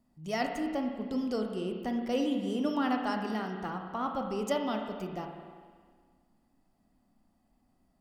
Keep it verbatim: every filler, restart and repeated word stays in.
ವಿದ್ಯಾರ್ಥಿ ತನ್ ಕುಟುಂಬದವ್ರಿಗೆ ತನ್ ಕೈಲಿ ಏನೂ ಮಾಡಕ್ಕಾಗಿಲ್ಲ ಅಂತ ಪಾಪ ಬೇಜಾರ್ ಮಾಡ್ಕೊತಿದ್ದ.